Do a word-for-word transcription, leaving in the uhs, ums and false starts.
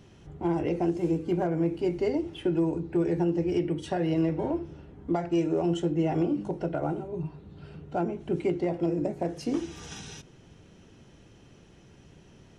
আর এখান থেকে কিভাবে আমি কেটে শুধু একটু এখান থেকে এটুকু ছাড়িয়ে নেব, বাকি অংশ দিয়ে আমি কোপ্তাটা বানাবো। তো আমি একটু কেটে আপনাদের দেখাচ্ছি।